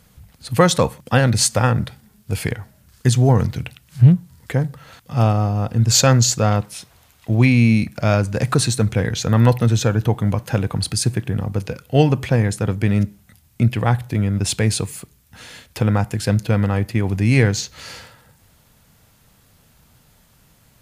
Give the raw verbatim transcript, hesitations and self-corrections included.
So first off, I understand the fear. It's warranted. Mm-hmm. Okay, uh, in the sense that we, as the ecosystem players, and I'm not necessarily talking about telecom specifically now, but the, all the players that have been in, interacting in the space of telematics, M two M, and IoT over the years,